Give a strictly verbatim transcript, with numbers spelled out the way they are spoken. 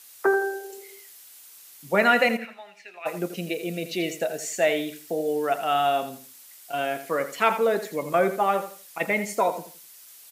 When I then come on to like looking at images that are, say, for um, uh, for a tablet or a mobile, I then start to